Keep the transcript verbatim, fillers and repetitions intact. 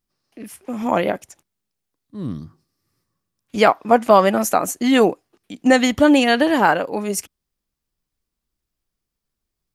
Harjakt. Mm. Ja, vart var vi någonstans? Jo, när vi planerade det här och vi